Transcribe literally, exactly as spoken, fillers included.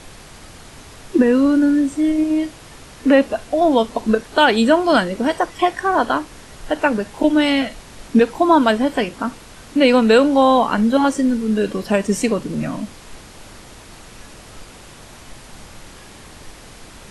매운 음식, 맵, 어, 막, 막 맵다. 이 정도는 아니고 살짝 칼칼하다? 살짝 매콤해, 매콤한 맛이 살짝 있다? 근데 이건 매운 거 안 좋아하시는 분들도 잘 드시거든요.